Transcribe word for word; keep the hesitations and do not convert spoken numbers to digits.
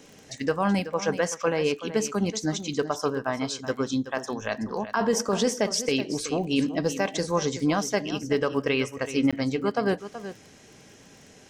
w dowolnej porze bez kolejek i bez konieczności dopasowywania się do godzin pracy urzędu. Aby skorzystać z tej usługi, wystarczy złożyć wniosek i gdy dowód rejestracyjny będzie gotowy,